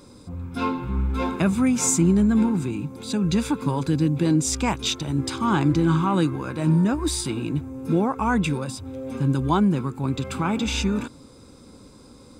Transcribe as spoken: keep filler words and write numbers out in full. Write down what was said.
Every scene in the movie, so difficult it had been sketched and timed in Hollywood, and no scene more arduous than the one they were going to try to shoot